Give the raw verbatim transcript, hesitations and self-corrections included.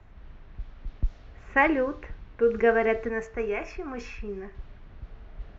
салют тут говорят ты настоящий мужчина